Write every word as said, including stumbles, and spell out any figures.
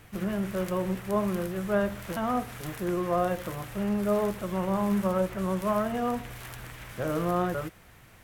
Winter woman is your breakfast house, and two lights, and a single, to my long bite, to my barrio.